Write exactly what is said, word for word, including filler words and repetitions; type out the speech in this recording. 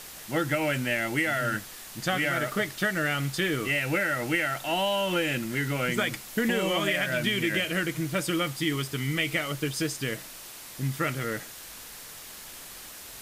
We're going there. We are. I'm talking about are, a quick turnaround too. Yeah, we're we are all in. We're going. It's like, who knew all you had to do here. to get her to confess her love to you was to make out with her sister in front of her.